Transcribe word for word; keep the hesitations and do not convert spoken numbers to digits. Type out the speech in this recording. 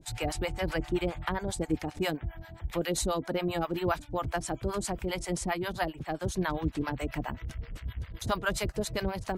que ás veces requiren anos de dedicación. Por eso o premio abriu as portas a todos aqueles ensaios realizados na última década. Son proxectos que non están